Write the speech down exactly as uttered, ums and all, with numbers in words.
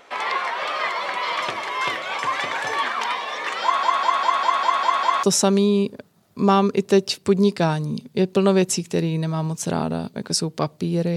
To samé mám i teď v podnikání. Je plno věcí, které nemám moc ráda, jako jsou papíry